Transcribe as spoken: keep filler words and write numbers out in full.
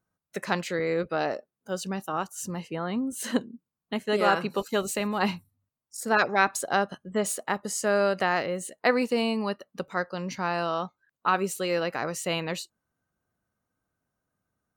the country, but those are my thoughts, my feelings. I feel like yeah. a lot of people feel the same way. So that wraps up this episode. That is everything with the Parkland trial. Obviously, like I was saying, there's